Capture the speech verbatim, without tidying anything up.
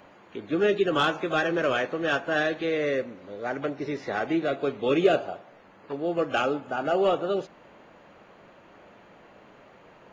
कि जुमे की नमाज के बारे में रवायतों में आता है कि गालिबन किसी सहाबी का कोई बोरिया था, तो वो वो डाल डाला हुआ होता था।